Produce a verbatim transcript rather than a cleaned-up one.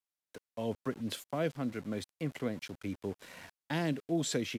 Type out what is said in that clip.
of Britain's five hundred most influential people, and also she